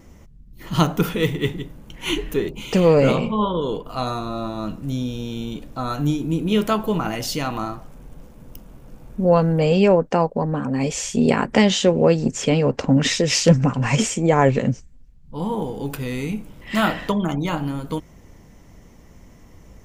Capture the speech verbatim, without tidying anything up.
啊，对对，然对，后呃，你呃，你你你有到过马来西亚吗？我没有到过马来西亚，但是我以前有同事是马来西亚人。哦，OK，那东南亚呢？东